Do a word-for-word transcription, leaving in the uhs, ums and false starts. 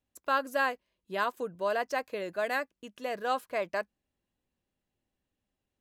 वचपाक जाय ह्या फुटबॉलाच्या खेळगड्यांक इतले रफ खेळटात